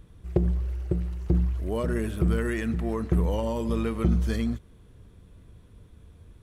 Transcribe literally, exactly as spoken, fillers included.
Water is very important to all the living things.